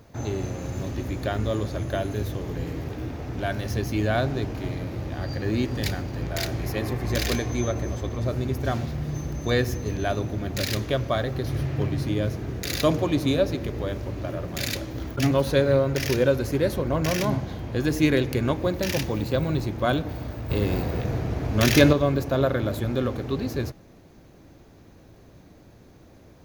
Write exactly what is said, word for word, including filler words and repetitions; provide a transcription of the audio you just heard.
eh, notificando a los alcaldes sobre la necesidad de que acrediten ante la licencia oficial colectiva que nosotros administramos, pues la documentación que ampare que sus policías son policías y que pueden portar arma de fuego. No sé de dónde pudieras decir eso, no, no, no. Es decir, el que no cuenten con policía municipal, eh, no entiendo dónde está la relación de lo que tú dices.